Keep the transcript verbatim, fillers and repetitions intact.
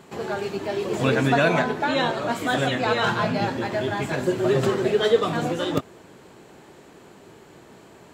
Kali di kali di boleh sambil jalan nggak? Iya, pas masih ya. ada ada perasaan. Sedikit aja bang, sedikit aja bang.